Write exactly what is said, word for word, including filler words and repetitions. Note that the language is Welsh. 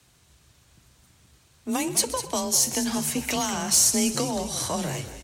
Faint o bobl sydd yn hoffi glas neu goch orau?